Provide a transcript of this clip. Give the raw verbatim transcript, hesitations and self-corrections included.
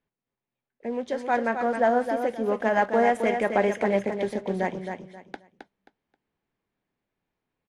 En muchos fármacos, la dosis equivocada puede hacer que aparezcan efectos secundarios.